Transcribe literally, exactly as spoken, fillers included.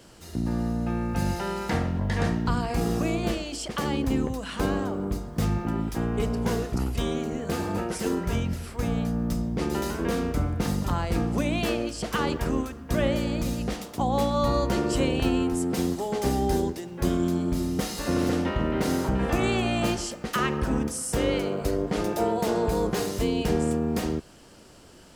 I wish I knew how it would feel to be free. I wish I could break all the chains holding me. I wish I could say